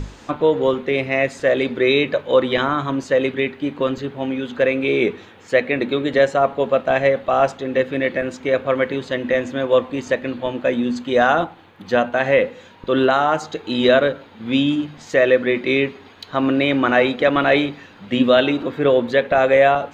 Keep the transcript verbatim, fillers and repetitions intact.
को बोलते हैं सेलिब्रेट, और यहाँ हम सेलिब्रेट की कौन सी फॉर्म यूज़ करेंगे? सेकंड, क्योंकि जैसा आपको पता है पास्ट इंडेफिनिट टेंस के अफर्मेटिव सेंटेंस में वर्ब की सेकंड फॉर्म का यूज़ किया जाता है। तो लास्ट ईयर वी सेलिब्रेटेड, हमने मनाई, क्या मनाई? दिवाली। तो फिर ऑब्जेक्ट आ गया